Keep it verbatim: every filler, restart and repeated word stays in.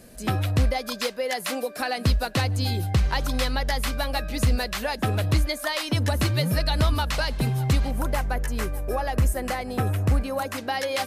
Kudaji jepera zingo kala njipakati achinyamata zipanga byuzi madragi mabusiness aili kwa sipezeka no mabaki tikuvuta pati wala kwisandani kudi wachibale ya